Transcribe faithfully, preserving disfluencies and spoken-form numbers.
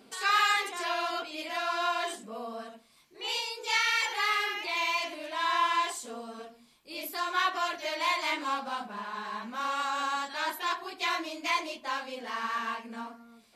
Sancsó piros bor, mindjárt rám kerül a sor. Iszom a bort, ölelem a babámat, azt a kutya mindenit a világnak.